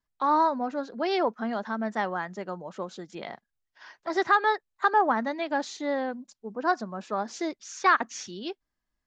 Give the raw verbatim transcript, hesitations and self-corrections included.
哦，魔兽世，我也有朋友他们在玩这个魔兽世界，但是他们他们玩的那个是我不知道怎么说，是下棋。